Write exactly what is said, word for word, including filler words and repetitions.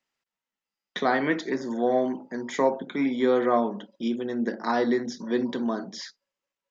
Climate is warm and tropical year-round, even in the island's winter months.